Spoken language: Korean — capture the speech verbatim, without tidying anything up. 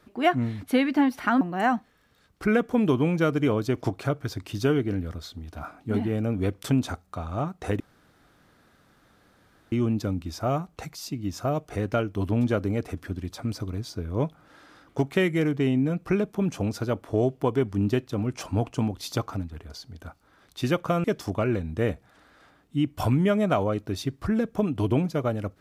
있고요. 음. 제이비타임스 다음 뭔가요? 플랫폼 노동자들이 어제 국회 앞에서 기자회견을 열었습니다. 여기에는 네. 웹툰 작가, 대리 운전기사, 택시기사, 배달 노동자 등의 대표들이 참석을 했어요. 국회에 계류되어 있는 플랫폼 종사자 보호법의 문제점을 조목조목 지적하는 자리였습니다. 지적하는 게 두 갈래인데 이 법명에 나와 있듯이 플랫폼 노동자가 아니라